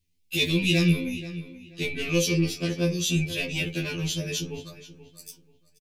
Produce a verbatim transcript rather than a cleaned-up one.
Quedó mirándome. Temblorosos los párpados y entreabierta la rosa de su boca.